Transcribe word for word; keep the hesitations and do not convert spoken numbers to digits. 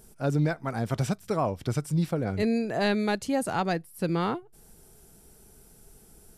Also merkt man einfach, das hat's drauf, das hat sie nie verlernt. In äh, Matthias Arbeitszimmer